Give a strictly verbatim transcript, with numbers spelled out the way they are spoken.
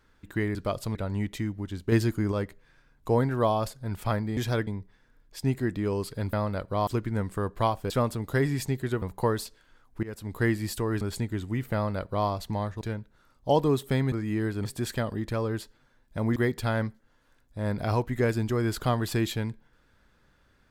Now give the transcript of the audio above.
he created about something on YouTube, which is basically like going to Ross and finding just having sneaker deals and found at Ross, flipping them for a profit. Found some crazy sneakers. Of course, we had some crazy stories of the sneakers we found at Ross, Marshall, all those famous of the years and discount retailers, and we had a great time. And I hope you guys enjoy this conversation.